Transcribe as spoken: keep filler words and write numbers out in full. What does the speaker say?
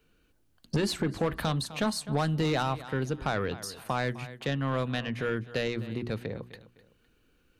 This report comes just one day after the Pirates fired General Manager Dave Littlefield.